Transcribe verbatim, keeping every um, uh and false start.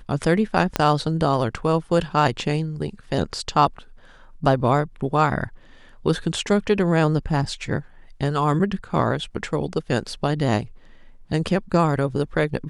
A thirty-five thousand dollar twelve-foot-high chain-link fence topped by barbed wire was constructed around the pasture, and armored cars patrolled the fence by day and kept guard over the pregnant